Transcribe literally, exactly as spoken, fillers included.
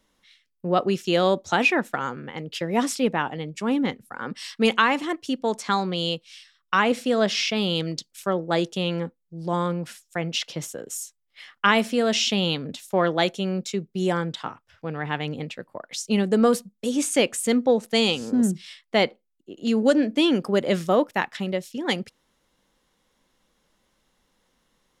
what we feel pleasure from and curiosity about and enjoyment from. I mean, I've had people tell me, I feel ashamed for liking long French kisses. I feel ashamed for liking to be on top when we're having intercourse. You know, the most basic, simple things hmm. that you wouldn't think would evoke that kind of feeling.